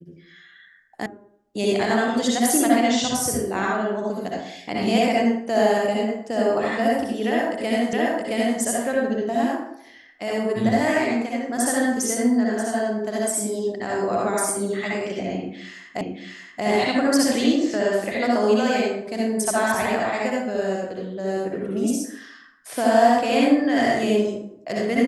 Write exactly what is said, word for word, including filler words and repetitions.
يعني أنا ما كنتش نفسي مكان الشخص اللي عمل الموقف ده، يعني هي كانت كانت واحدة كبيرة كانت كانت مسافرة ببنتها، وبنتها يعني كانت مثلًا في سن مثلًا ثلاث سنين أو أربع سنين حاجة كده يعني. إحنا كنا مسافرين في في رحلة طويلة يعني يمكن سبع ساعات أو حاجة ب بال بالأتوبيس، فكان يعني البنت